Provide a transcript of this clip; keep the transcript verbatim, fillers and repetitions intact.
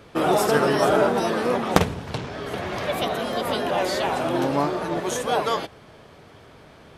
Perfetto, ti fai lasciare.